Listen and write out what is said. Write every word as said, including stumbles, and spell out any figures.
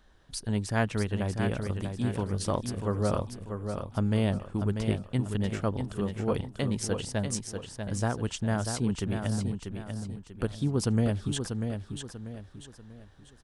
an exaggerated, an exaggerated idea of the evil results of a row, a man who would take infinite trouble to avoid any such sense as that which now seemed to be enemy. But he was a man whose